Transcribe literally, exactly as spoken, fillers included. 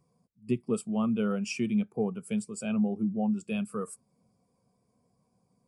dickless wonder and shooting a poor defenseless animal who wanders down for a